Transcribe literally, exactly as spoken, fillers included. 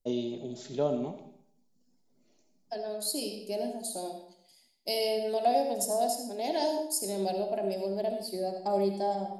hay un filón, ¿no? Bueno, sí, tienes razón. Eh, no lo había pensado de esa manera, sin embargo, para mí volver a mi ciudad ahorita